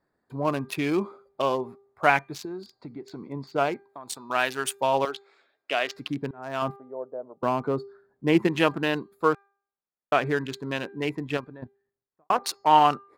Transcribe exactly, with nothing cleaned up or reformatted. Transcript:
one and two of practices to get some insight on some risers, fallers, guys to keep an eye on for your Denver Broncos. Nathan jumping in first out here in just a minute. Nathan jumping in. Thoughts on